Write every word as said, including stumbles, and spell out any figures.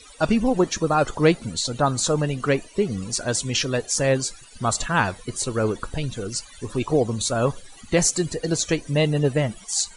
A people which without greatness have done so many great things, as Michelet says, must have its heroic painters, if we call them so, destined to illustrate men and events,